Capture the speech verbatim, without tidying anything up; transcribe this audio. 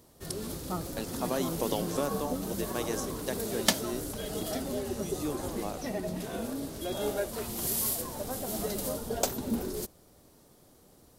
Elle travaille pendant vingt ans pour des magazines d'actualité et publie plusieurs ouvrages.